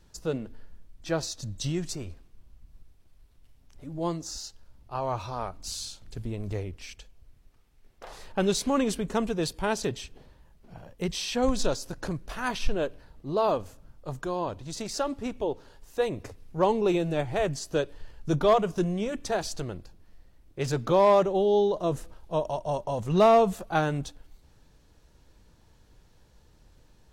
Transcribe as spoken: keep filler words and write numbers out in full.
than just duty. He wants our hearts to be engaged. And this morning as we come to this passage, uh, it shows us the compassionate love of God. You see, some people think wrongly in their heads that the God of the New Testament is a God all of, of, of love and